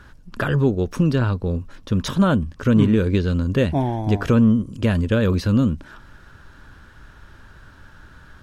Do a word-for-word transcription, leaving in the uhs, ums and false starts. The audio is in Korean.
깔보고 풍자하고 좀 천한 그런 음. 일로 여겨졌는데 어. 이제 그런 게 아니라 여기서는